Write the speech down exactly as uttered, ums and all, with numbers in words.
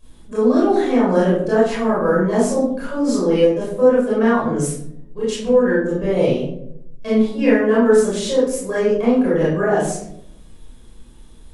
The little hamlet of Dutch Harbor nestled cozily at the foot of the mountains which bordered the bay, and here numbers of ships lay anchored at rest.